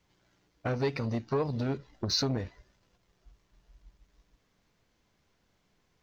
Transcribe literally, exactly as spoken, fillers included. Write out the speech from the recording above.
Avec un déport de au sommet.